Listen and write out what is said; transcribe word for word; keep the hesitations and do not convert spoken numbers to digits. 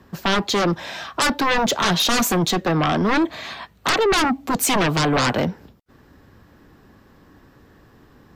facem, atunci așa să începem anul, are mai puțină valoare.